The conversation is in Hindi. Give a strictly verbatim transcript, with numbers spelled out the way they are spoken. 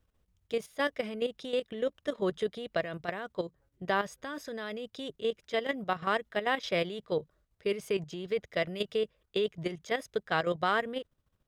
किस्सा कहने की एक लुप्त हो चुकी परंपरा को, दास्तां सुनाने की एक चलन बहार कला शैली को, फिर से जीवित करने के एक दिलचस्प कारोबार में